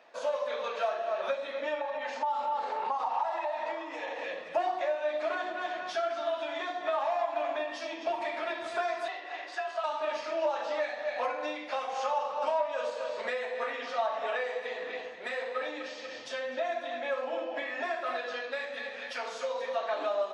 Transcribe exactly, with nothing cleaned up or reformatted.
Zoti Vëxhall dhe ti mirë pishman, ma haje e bije, buke dhe kryp, që është do të jetë me hangër me qi buke kryp speci, se sa të shua që për një kafshat gojës me prish ahiretin, me prish gjennetin, me hupi letën e gjennetin që Zoti ta ka garantuar.